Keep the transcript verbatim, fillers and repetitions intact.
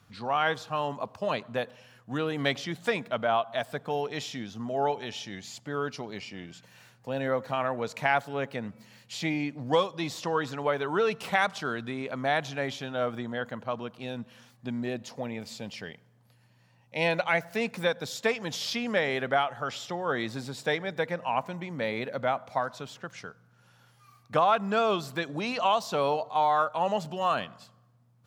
drives home a point that really makes you think about ethical issues, moral issues, spiritual issues. Flannery O'Connor was Catholic, and she wrote these stories in a way that really captured the imagination of the American public in the mid-twentieth century. And I think that the statement she made about her stories is a statement that can often be made about parts of Scripture. God knows that we also are almost blind.